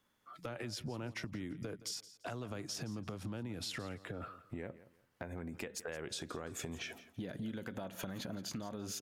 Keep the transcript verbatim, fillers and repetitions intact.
That is one attribute that elevates him above many a striker. Yeah. And then when he gets there, it's a great finish. Yeah, you look at that finish, and it's not as